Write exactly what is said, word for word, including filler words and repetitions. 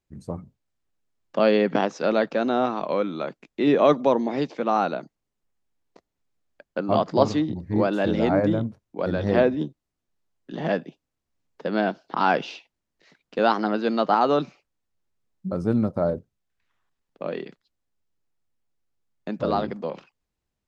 صح. طيب هسألك انا، هقول لك ايه اكبر محيط في العالم؟ أكبر الاطلسي محيط ولا في الهندي العالم. ولا الهادي. الهادي؟ الهادي. تمام، عاش. كده احنا ما زلنا تعادل. ما زلنا تعادل. طيب انت اللي عليك طيب. الدور.